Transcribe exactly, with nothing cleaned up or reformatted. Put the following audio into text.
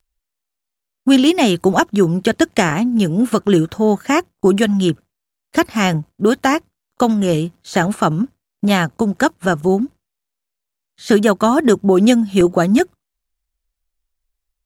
Nguyên lý này cũng áp dụng cho tất cả những vật liệu thô khác của doanh nghiệp, khách hàng, đối tác, công nghệ, sản phẩm, nhà cung cấp và vốn. Sự giàu có được bội nhân hiệu quả nhất